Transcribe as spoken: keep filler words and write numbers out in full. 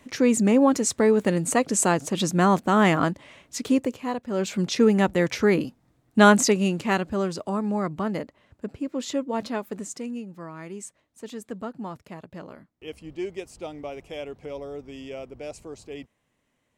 Trees may want to spray with an insecticide such as malathion to keep the caterpillars from chewing up their tree. Non-stinging caterpillars are more abundant, but people should watch out for the stinging varieties, such as the buckmoth caterpillar. If you do get stung by the caterpillar, the, uh, the best first aid